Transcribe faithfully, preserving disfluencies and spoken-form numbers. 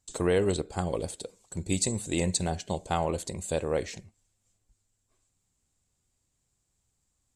career as a powerlifter, competing for the International Powerlifting Federation.